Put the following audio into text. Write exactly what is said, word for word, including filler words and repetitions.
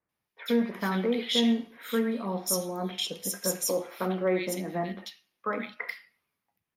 Through the foundation, Free also launched the successful fundraising event, Break!